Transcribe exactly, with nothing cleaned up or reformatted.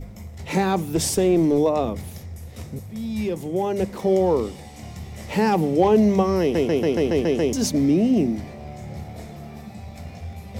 Have the same love. Be of one accord. Have one mind. What does this mean?